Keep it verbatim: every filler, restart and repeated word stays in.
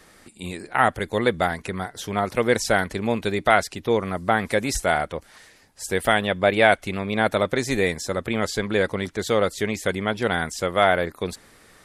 apre con le banche, ma su un altro versante il Monte dei Paschi torna Banca di Stato. Stefania Bariatti nominata alla presidenza, la prima assemblea con il Tesoro azionista di maggioranza, vara il Consiglio